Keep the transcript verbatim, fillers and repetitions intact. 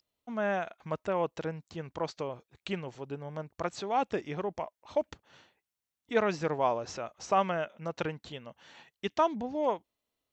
Матео Трентін просто кинув в один момент працювати, і група хоп, і розірвалася саме на Трентіно. І там було